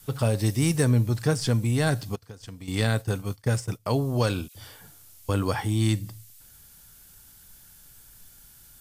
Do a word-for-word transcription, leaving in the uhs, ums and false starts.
حلقة جديدة من بودكاست جنبيات بودكاست جنبيات البودكاست الأول والوحيد